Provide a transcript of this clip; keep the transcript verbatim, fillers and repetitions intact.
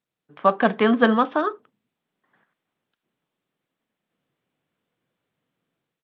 بتفكر تنزل مثلا؟